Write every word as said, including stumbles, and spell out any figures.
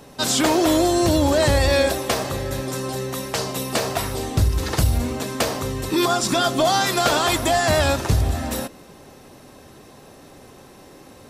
Mas raboi na haide